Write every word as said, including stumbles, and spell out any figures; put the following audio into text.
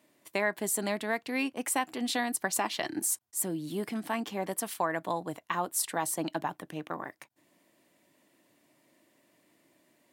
Therapists in their directory accept insurance for sessions, so you can find care that's affordable without stressing about the paperwork.